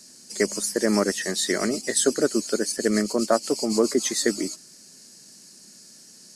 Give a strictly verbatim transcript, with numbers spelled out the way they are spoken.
che posteremo recensioni e soprattutto resteremo in contatto con voi che ci seguite.